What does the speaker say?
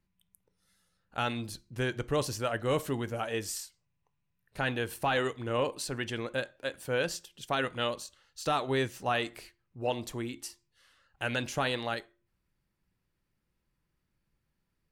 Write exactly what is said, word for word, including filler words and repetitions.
And the, the process that I go through with that is kind of fire up notes originally at, at first. Just fire up notes. Start with like one tweet and then try and like